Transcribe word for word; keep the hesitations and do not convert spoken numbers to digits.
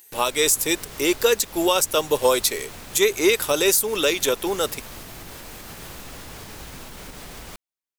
ભાગે સ્થિત એક જ કુવા સ્તંભ હોય છે જે એક હલેસું લઈ જતું નથી.